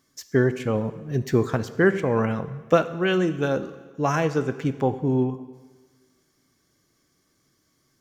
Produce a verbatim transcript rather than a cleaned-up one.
spiritual, into a kind of spiritual realm, but really the lives of the people who